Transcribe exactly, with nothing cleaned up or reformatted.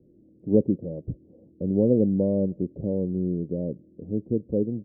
rookie camp, and one of the moms was telling me that her kid played in